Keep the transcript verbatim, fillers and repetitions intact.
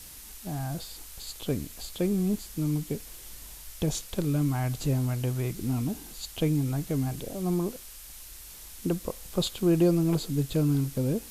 as string. String means നമുക്ക് text എല്ലാം add ചെയ്യാൻ വേണ്ടി ഉപയോഗിക്കുന്നതാണ് string എന്ന കമാൻഡ്. നമ്മൾ എൻ്റെ ഫസ്റ്റ് വീഡിയോ നിങ്ങൾ ശ്രദ്ധിച്ചാൽ നിങ്ങൾക്കത്